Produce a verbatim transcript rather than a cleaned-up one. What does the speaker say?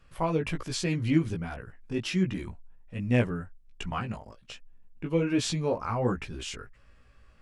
Father took the same view of the matter that you do, and never, to my knowledge, devoted a single hour to the search.